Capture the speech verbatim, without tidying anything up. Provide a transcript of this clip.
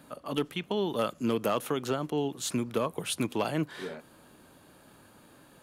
other people, uh, No Doubt, for example, Snoop Dogg or Snoop Lion. Yeah.